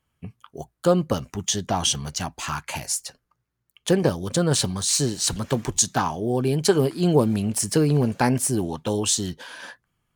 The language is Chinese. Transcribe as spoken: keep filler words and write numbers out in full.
我根本不知道什么叫 podcast， 真的，我真的什么事什么都不知道，我连这个英文名字这个英文单字我都是